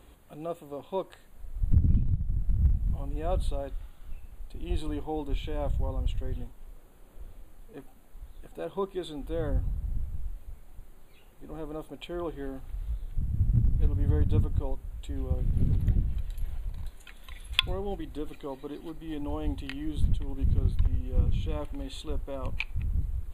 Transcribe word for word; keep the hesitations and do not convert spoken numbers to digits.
enough of a hook on the outside to easily hold the shaft while I'm straightening. If, if that hook isn't there, you don't have enough material here, it'll be very difficult to, uh, or it won't be difficult, but it would be annoying to use the tool because the uh, shaft may slip out.